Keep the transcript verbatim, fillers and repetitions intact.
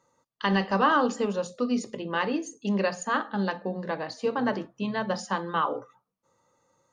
En acabar els seus estudis primaris ingressà en la congregació benedictina de Sant Maur.